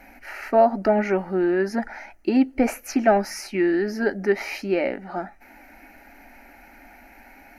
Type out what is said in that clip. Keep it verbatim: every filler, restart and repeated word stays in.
fort dangereuse et pestilentieuse de fièvre.